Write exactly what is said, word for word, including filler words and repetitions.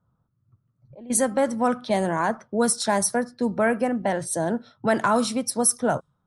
Elisabeth Volkenrath was transferred to Bergen-Belsen when Auschwitz was closed.